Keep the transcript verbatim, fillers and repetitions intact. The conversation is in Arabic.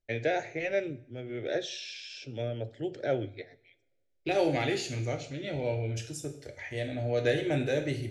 يعني ده احيانا ما بيبقاش م- مطلوب قوي يعني. لا هو معلش ما تزعلش مني، هو هو مش قصة أحيانا، هو دايما ده